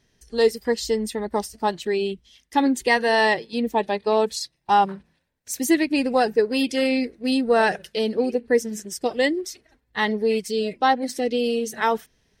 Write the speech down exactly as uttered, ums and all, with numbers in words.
loads of Christians from across the country coming together, unified by God. Um, specifically, the work that we do, we work in all the prisons in Scotland, and we do Bible studies, alpha